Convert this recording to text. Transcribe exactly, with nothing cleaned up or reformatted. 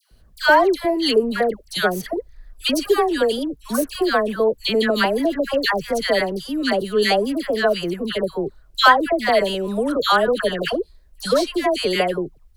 Curl Lindbergh Johnson మిచిగాన్లోని ముస్కెగాన్లో నిన్న మైనర్లపై అత్యాచారానికి మరియు లైంగికంగా వేధింపులకు పాల్పడ్డాడనే మూడు ఆరోపణలపై దోషిగా తేలాడు.